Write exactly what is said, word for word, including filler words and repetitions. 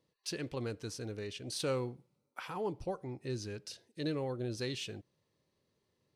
to implement this innovation. So how important is it in an organization